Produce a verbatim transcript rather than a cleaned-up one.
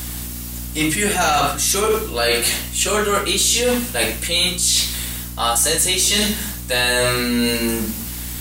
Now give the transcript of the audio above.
If you have short, like shoulder issue, like pinch uh, sensation, then